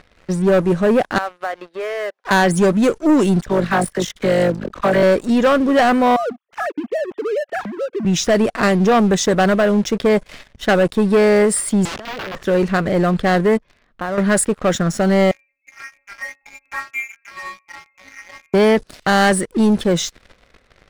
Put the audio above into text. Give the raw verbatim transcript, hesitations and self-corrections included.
ارزیابی‌های اولیه ارزیابی او اینطور هستش که کار ایران بوده اما بیشتری انجام بشه. بنابر اون چه که شبکه سیزده اسرائیل هم اعلام کرده قرار هست که کارشناسان از این کشت